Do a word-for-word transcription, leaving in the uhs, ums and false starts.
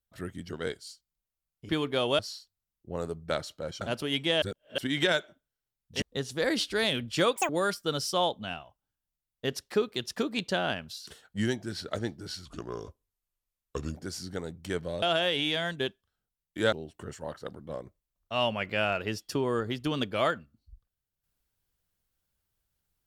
Ricky Gervais. People would go, what? One of the best specials. That's what you get. That's what you get. It's very strange. Jokes are worse than assault now. It's kook. It's kooky times. You think this? I think this is gonna. I think this is gonna give us. Oh, hey, he earned it. Yeah, Chris Rock's ever done. Oh my God, his tour. He's doing the Garden.